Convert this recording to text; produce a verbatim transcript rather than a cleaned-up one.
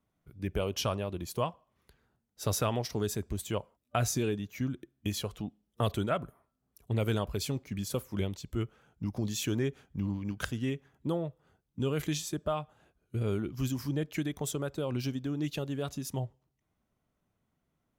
des périodes charnières de l'histoire. Sincèrement, je trouvais cette posture assez ridicule et surtout intenable. On avait l'impression qu'Ubisoft voulait un petit peu nous conditionner, nous, nous crier « Non, ne réfléchissez pas, euh, vous, vous n'êtes que des consommateurs, le jeu vidéo n'est qu'un divertissement. »